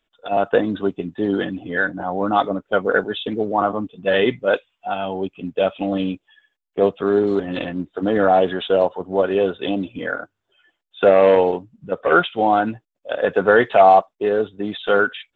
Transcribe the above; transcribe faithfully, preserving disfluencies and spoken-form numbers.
uh, things we can do in here. Now, we're not going to cover every single one of them today, but uh, we can definitely go through and, and familiarize yourself with what is in here. So the first one at the very top is the search